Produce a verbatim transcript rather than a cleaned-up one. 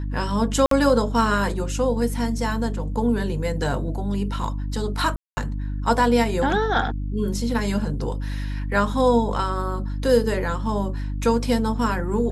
然后周六的话，有时候我会参加那种公园里面的五公里跑，叫做 Parkrun， 澳大利亚也有，啊，嗯，新西兰也有很多。然后，呃，对对对，然后周天的话，如